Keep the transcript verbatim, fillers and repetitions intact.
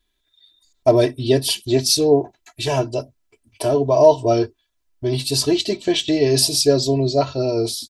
Aber jetzt, jetzt so, ja, da, darüber auch, weil, wenn ich das richtig verstehe, ist es ja so eine Sache.